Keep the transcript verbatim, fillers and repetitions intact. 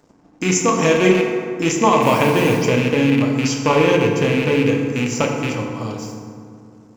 It's not having, it's not about having a champion, but inspire the champion that inside each of us.